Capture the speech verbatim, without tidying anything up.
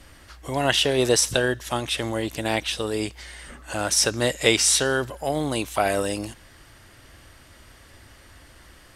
We want to show you this third function where you can actually uh, submit a serve-only filing